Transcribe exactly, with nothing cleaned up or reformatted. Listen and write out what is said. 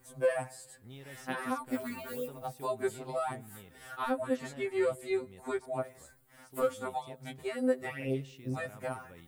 And how can we live a focused life? I want to just give you a few quick ways. First of all, begin the day with God.